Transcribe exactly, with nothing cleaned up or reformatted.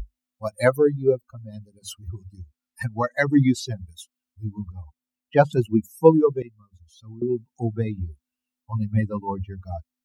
Whatever you have commanded us, we will do. And wherever you send us, we will go. Just as we fully obeyed Moses, so we will obey you. Only may the Lord your God